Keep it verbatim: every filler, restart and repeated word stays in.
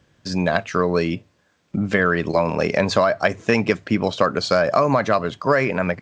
is naturally very lonely. And so I, I think if people start to say, oh, my job is great and I make